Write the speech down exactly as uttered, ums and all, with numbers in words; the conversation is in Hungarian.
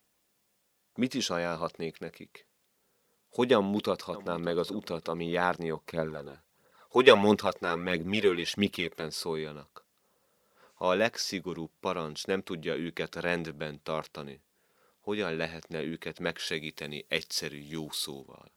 Mit is ajánlhatnék nekik? Hogyan mutathatnám meg az utat, ami járniok kellene? Hogyan mondhatnám meg, miről és miképpen szóljanak? Ha a legszigorúbb parancs nem tudja őket rendben tartani, hogyan lehetne őket megsegíteni egyszerű jó szóval?